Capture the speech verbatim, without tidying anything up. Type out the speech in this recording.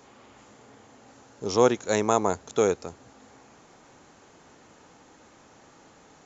жорик ай мама кто это